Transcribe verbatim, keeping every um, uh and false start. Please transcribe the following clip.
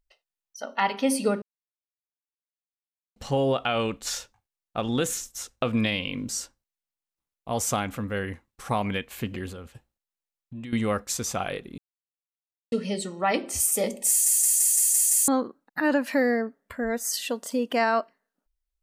So, Atticus, your pull out a list of names, all signed from very prominent figures of New York society. To his right sits... Well, out of her purse, she'll take out